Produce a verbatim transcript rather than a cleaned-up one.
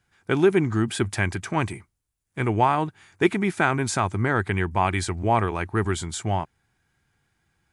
They live in groups of ten to twenty. In the wild, they can be found in South America near bodies of water like rivers and swamps.